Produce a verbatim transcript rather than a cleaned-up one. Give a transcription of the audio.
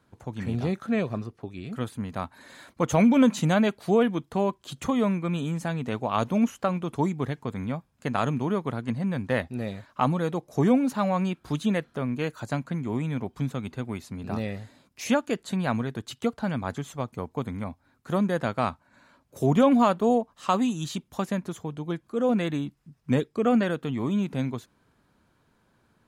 폭입니다. 굉장히 크네요, 감소폭이. 그렇습니다. 뭐 정부는 지난해 구월부터 기초연금이 인상이 되고 아동수당도 도입을 했거든요. 나름 노력을 하긴 했는데 네. 아무래도 고용 상황이 부진했던 게 가장 큰 요인으로 분석이 되고 있습니다. 네. 취약계층이 아무래도 직격탄을 맞을 수밖에 없거든요. 그런데다가 고령화도 하위 이십 퍼센트 소득을 끌어내리, 내, 끌어내렸던 요인이 된 것을